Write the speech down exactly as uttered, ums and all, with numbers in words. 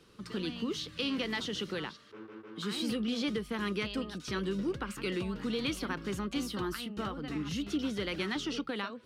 entre les couches et une ganache au chocolat. Je suis obligée de faire un gâteau qui tient debout parce que le ukulélé sera présenté sur un support, donc j'utilise de la ganache au chocolat.